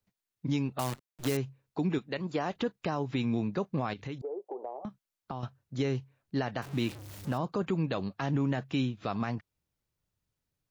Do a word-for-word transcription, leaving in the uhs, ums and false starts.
Nhưng o, dê cũng được đánh giá rất cao vì nguồn gốc ngoài thế giới của nó. O, dê là đặc biệt, nó có rung động Anunnaki và mang